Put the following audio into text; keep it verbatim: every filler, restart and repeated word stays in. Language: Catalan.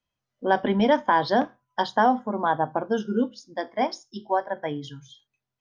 La primera fase estava formada per dos grups de tres i quatre països.